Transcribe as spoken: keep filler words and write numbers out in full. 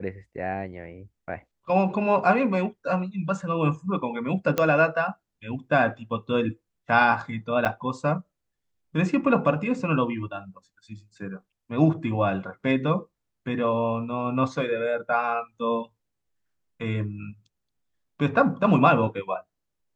mejores este año y bueno. Como, como a mí me gusta, a mí me pasa algo en el fútbol, como que me gusta toda la data, me gusta tipo todo el traje, todas las cosas, pero sí después los partidos eso no lo vivo tanto, si te soy sincero. Me gusta igual, respeto, pero no, no soy de ver tanto. eh, pero está, está muy mal Boca igual.